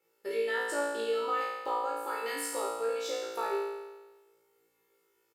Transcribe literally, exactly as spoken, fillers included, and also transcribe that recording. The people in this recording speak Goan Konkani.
रिणाचो E M I power finance corporation फारीक